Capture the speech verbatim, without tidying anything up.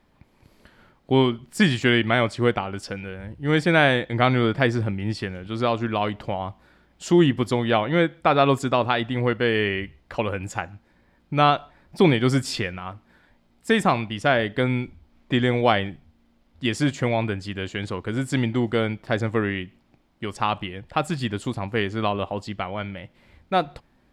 我自己觉得也蛮有机会打得成的，因为现在 Ngannou 的态势很明显的，就是要去捞一拖，输赢不重要，因为大家都知道他一定会被烤得很惨。那重点就是钱啊！这一场比赛跟 Dillian Whyte 也是拳王等级的选手，可是知名度跟 Tyson Fury 有差别，他自己的出场费也是捞了好几百万美。那